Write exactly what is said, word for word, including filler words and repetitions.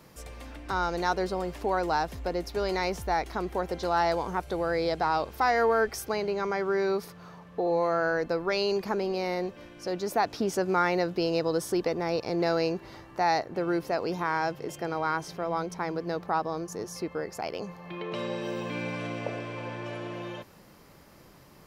Um, and now there's only four left, but it's really nice that come fourth of July I won't have to worry about fireworks landing on my roof or the rain coming in. So just that peace of mind of being able to sleep at night and knowing that the roof that we have is going to last for a long time with no problems is super exciting.